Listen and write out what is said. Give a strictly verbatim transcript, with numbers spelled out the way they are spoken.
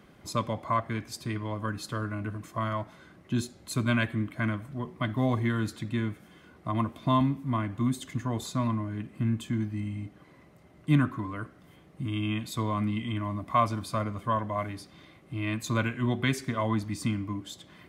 this up, I'll populate this table. I've already started on a different file, just so then I can kind of, what my goal here is to give, I want to plumb my boost control solenoid into the intercooler, and so on the, you know, on the positive side of the throttle bodies, and so that it, it will basically always be seeing boost.